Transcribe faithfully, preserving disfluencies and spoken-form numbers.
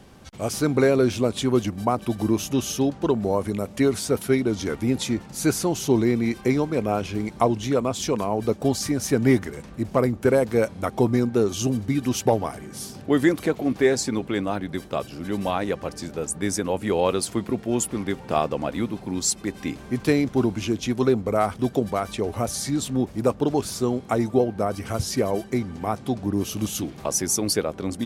A Assembleia Legislativa de Mato Grosso do Sul promove na terça-feira, dia vinte, sessão solene em homenagem ao Dia Nacional da Consciência Negra e para a entrega da Comenda Zumbi dos Palmares. O evento, que acontece no plenário do deputado Júlio Maia a partir das dezenove horas, foi proposto pelo deputado Amarildo Cruz, P T. E tem por objetivo lembrar do combate ao racismo e da promoção à igualdade racial em Mato Grosso do Sul. A sessão será transmitida